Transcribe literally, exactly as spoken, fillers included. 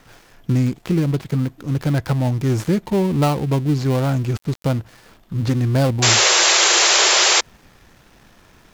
ni kile ambacho kinaonekana kama ongezeko la ubaguzi wa rangi hususan mjini Melbourne.